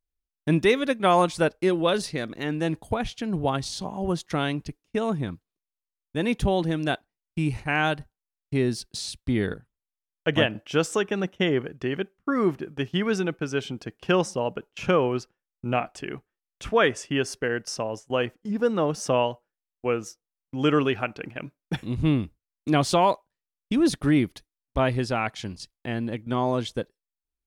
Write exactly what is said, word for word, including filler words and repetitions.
And David acknowledged that it was him, and then questioned why Saul was trying to kill him. Then he told him that he had his spear. Again, like, just like in the cave, David proved that he was in a position to kill Saul, but chose not to. Twice he has spared Saul's life, even though Saul was literally hunting him. mm-hmm. Now, Saul, he was grieved by his actions and acknowledged that